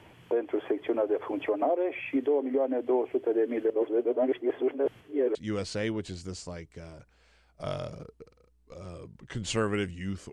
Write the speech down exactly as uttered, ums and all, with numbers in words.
pentru secțiunea de funcționare și două milioane două sute de mii de locuri de bani de susținere. U S A, which is this like uh, uh, uh, conservative youth